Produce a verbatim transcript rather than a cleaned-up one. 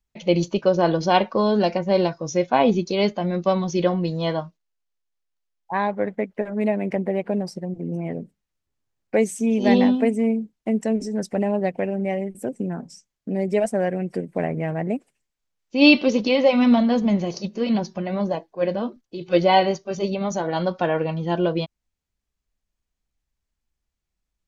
característicos a los arcos, la casa de la Josefa y si quieres también podemos ir a un viñedo. Ah, perfecto. Mira, me encantaría conocer un viñedo. Pues sí, Ivana, Sí, pues sí. Entonces nos ponemos de acuerdo un día de estos y nos, nos llevas a dar un tour por allá, ¿vale? sí, pues si quieres ahí me mandas mensajito y nos ponemos de acuerdo y pues ya después seguimos hablando para organizarlo bien.